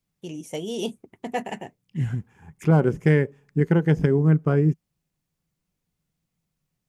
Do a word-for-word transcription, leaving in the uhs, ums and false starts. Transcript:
y seguí. Claro, es que yo creo que según el país,